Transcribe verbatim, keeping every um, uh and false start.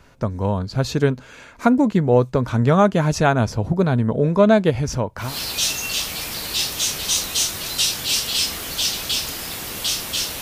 던 건 사실은 한국이 뭐 어떤 강경하게 하지 않아서 혹은 아니면 온건하게 해서 가